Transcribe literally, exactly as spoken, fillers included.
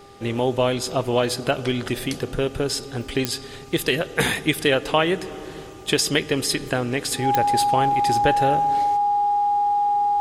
any mobiles, otherwise that will defeat the purpose. And please, if they are, if they are tired, just make them sit down next to you. That is fine. It is better